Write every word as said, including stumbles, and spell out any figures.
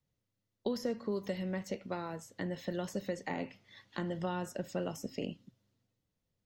Also called the Hermetic Vase and the Philosopher's Egg and the Vase of Philosophy.